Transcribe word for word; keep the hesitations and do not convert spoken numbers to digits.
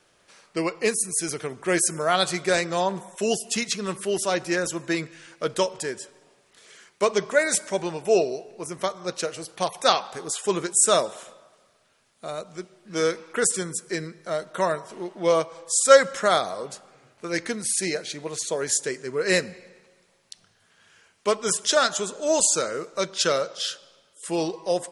There were instances of kind of gross immorality going on. False teaching and false ideas were being adopted. But the greatest problem of all was, in fact, that the church was puffed up. It was full of itself. Uh, the, the Christians in uh, Corinth w- were so proud that they couldn't see actually what a sorry state they were in. But this church was also a church full of